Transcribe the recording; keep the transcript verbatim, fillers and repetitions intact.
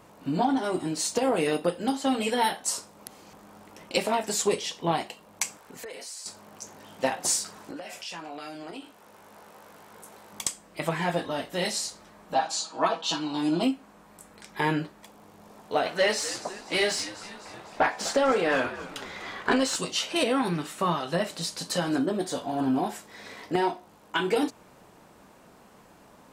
mono and stereo, but not only that, if I have the switch like this, that's left channel only. If I have it like this, that's right channel only, and like this is back to stereo. And this switch here on the far left is to turn the limiter on and off. Now, I'm going to